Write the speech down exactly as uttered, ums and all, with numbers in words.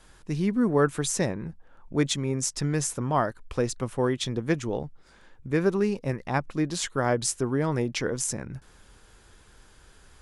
The Hebrew word for sin, which means to miss the mark placed before each individual, vividly and aptly describes the real nature of sin.